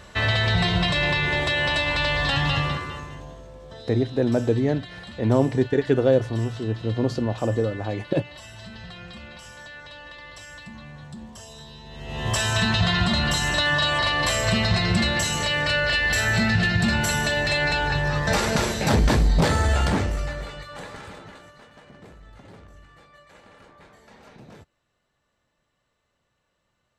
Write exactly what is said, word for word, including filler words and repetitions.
التاريخ ده الماده دي ان هو ممكن التاريخ يتغير في نص في نص المرحله كده ولا حاجه.